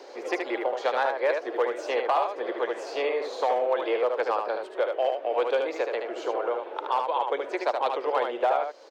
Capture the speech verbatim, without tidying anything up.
politique, les fonctionnaires restent, les politiciens passent, mais les politiciens sont les représentants du peuple. On, on va donner cette impulsion-là. En, en politique, ça prend toujours un leader